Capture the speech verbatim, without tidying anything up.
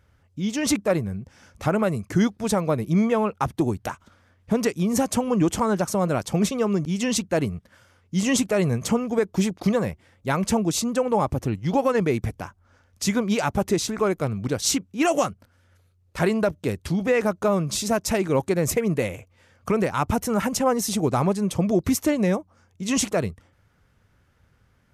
이준식 딸이는 다름 아닌 교육부 장관의 임명을 앞두고 있다. 현재 인사청문 요청안을 작성하느라 정신이 없는 이준식 딸인 이준식 딸이는 천구백구십구 년에 양천구 신정동 아파트를 육억 원에 매입했다. 지금 이 아파트의 실거래가는 무려 십일억 원! 달인답게 두 배에 가까운 시사 차익을 얻게 된 셈인데, 그런데 아파트는 한 채만 있으시고 나머지는 전부 오피스텔이네요? 이준식 달인.